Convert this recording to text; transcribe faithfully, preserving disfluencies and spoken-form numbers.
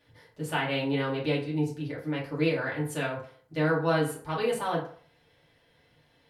deciding, you know, maybe I do need to be here for my career. And so there was probably a solid